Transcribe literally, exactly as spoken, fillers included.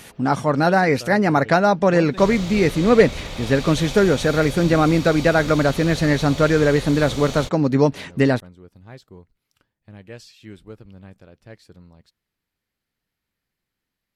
Una jornada extraña marcada por el COVID diecinueve. Desde el consistorio se realizó un llamamiento a evitar aglomeraciones en el santuario de la Virgen de las Huertas con motivo de las...